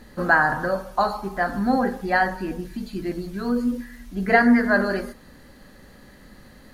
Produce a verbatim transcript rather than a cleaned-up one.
Lombardo ospita molti altri edifici religiosi di grande valore